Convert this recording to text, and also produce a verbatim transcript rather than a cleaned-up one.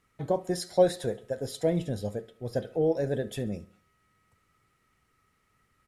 I got this close to it that the strangeness of it was at all evident to me.